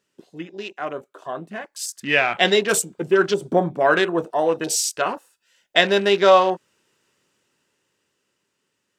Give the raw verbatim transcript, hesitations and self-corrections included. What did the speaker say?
completely out of context. Yeah. And they just, they're just bombarded with all of this stuff. And then they go,